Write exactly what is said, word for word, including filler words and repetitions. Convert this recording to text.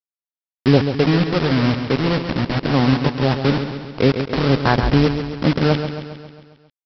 Los técnicos del Ministerio de Sanidad lo único que hacen es repartir entre los